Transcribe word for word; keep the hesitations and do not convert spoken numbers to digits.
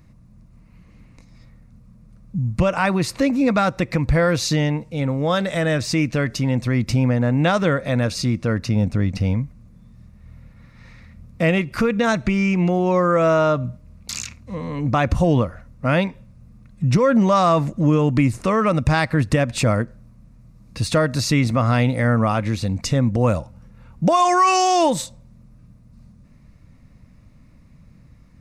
But I was thinking about the comparison in one N F C thirteen and three team and another N F C thirteen and three team. And it could not be more uh, bipolar, right? Jordan Love will be third on the Packers depth chart to start the season behind Aaron Rodgers and Tim Boyle. Boyle rules!